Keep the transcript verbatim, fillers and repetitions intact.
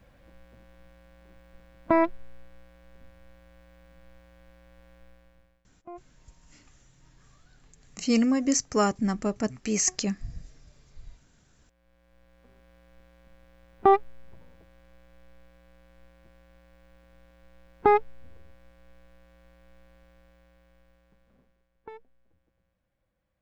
Фильмы бесплатно по подписке.